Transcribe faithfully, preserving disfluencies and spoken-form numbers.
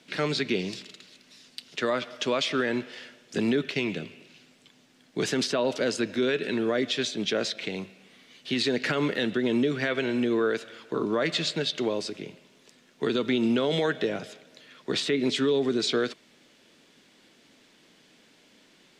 comes again to, to usher in the new kingdom with himself as the good and righteous and just king. He's going to come and bring a new heaven and a new earth where righteousness dwells again, where there'll be no more death, where Satan's rule over this earth